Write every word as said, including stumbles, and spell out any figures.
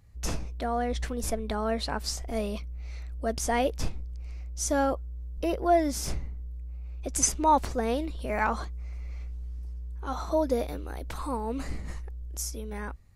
dollars, twenty-seven dollars off a website. So it was, it's a small plane. Here, I'll, I'll hold it in my palm. Let's zoom out.